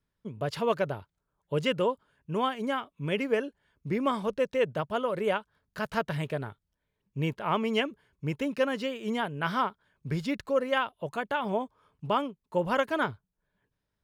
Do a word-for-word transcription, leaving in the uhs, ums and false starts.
ᱵᱟᱪᱷᱟᱣ ᱟᱠᱟᱫᱟ ᱚᱡᱮ ᱫᱚ ᱱᱚᱶᱟ ᱤᱧᱟᱹᱜ ᱢᱮᱰᱤᱣᱮᱞ ᱵᱤᱢᱟᱹ ᱦᱚᱛᱮᱛᱮ ᱫᱟᱯᱟᱞᱚᱜ ᱨᱮᱭᱟᱜ ᱠᱟᱛᱷᱟ ᱛᱟᱦᱮᱸ ᱠᱟᱱᱟ ᱾ ᱱᱤᱛ ᱟᱢ ᱤᱧᱮᱢ ᱢᱤᱛᱟᱹᱧ ᱠᱟᱱᱟ ᱡᱮ ᱤᱧᱟᱹᱜ ᱱᱟᱦᱟᱜ ᱵᱷᱤᱡᱤᱴ ᱠᱚ ᱨᱮᱭᱟᱜ ᱚᱠᱟᱴᱟᱜ ᱦᱚᱸ ᱵᱟᱝ ᱠᱚᱵᱷᱟᱨ ᱟᱠᱟᱱᱟ ?